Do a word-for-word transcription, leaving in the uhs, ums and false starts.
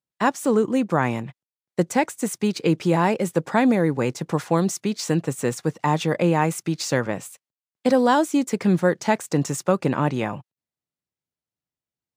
Absolutely, Brian. The text-to-speech A P I is the primary way to perform speech synthesis with Azure A I Speech Service. It allows you to convert text into spoken audio.